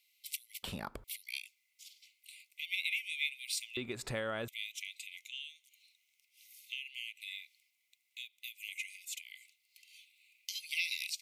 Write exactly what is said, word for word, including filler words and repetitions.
camp. I mean, any movie in which somebody gets terrorized by a giant tentacle, automatically, it, it knocks you off star. Oh yeah, it's